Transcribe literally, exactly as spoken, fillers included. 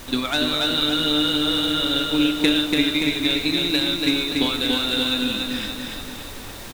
دعاء الكافرين إلا في ضلال